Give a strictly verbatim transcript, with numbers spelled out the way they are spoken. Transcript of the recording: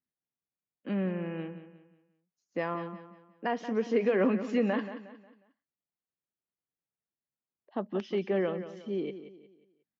嗯，行，那是不是一个容器呢？它不是一个容器。